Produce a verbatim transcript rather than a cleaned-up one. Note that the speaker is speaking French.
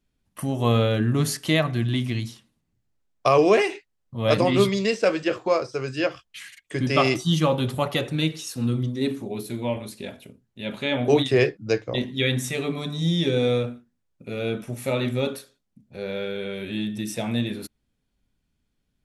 pour euh, l'Oscar de l'Aigri. Ah ouais? Ouais, Attends, mais je nominé, ça veut dire quoi? Ça veut dire que fais t'es... partie genre de trois quatre mecs qui sont nominés pour recevoir l'Oscar, tu vois. Et après, en gros, il Ok, y, a d'accord. il y a une cérémonie euh, euh, pour faire les votes euh, et décerner les Oscars.